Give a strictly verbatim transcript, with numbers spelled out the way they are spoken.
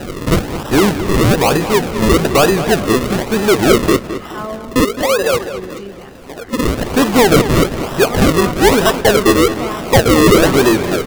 제일 많이 좀 많이 좀 쓰시려고. How do you do that?